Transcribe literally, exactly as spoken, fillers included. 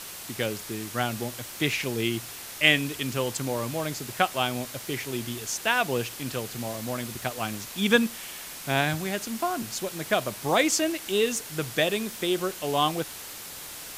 because the round won't officially end until tomorrow morning, so the cut line won't officially be established until tomorrow morning, but the cut line is even. Uh, we had some fun sweating the cut, but Bryson is the betting favorite along with